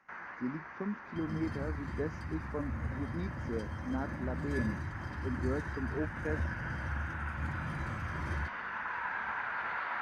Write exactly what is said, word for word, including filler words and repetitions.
Sie liegt fünf Kilometer südwestlich von Gliwice nad Labem und gehört zum Okres